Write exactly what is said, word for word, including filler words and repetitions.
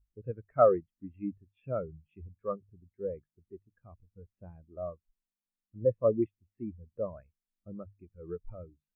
Whatever courage Brigitte had shown, she had drunk to the dregs the bitter cup of her sad love. Unless I wished to see her die, I must give her repose.